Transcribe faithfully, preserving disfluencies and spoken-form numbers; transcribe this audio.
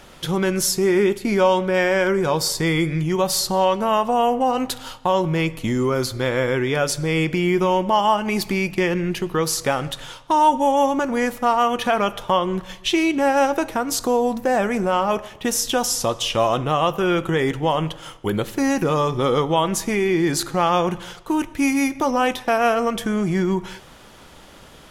Come and sit ye all merry, I'll sing you a song of a want, I'll make you as merry as may be, though monies begin to grow scant. A woman without her a tongue, she never can scold very loud, 'tis just such another great want, when the fiddler wants his crowd. Good people, I tell unto you,